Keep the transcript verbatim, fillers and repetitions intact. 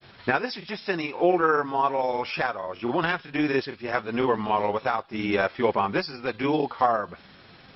Now this is just in the older model Shadows. You won't have to do this if you have the newer model without the uh, fuel pump. This is the dual carb